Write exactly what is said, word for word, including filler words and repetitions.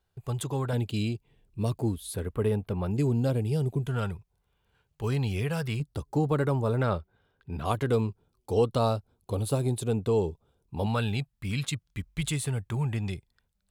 పంచుకోవడానికి మాకు సరిపడేంత మంది ఉన్నారని అనుకుంటున్నాను. పోయిన ఏడాది తక్కువ పడడం వలన నాటడం, కోత కొనసాగించడంతో మమ్మల్ని పీల్చి పిప్పి చేసినట్టు ఉండింది.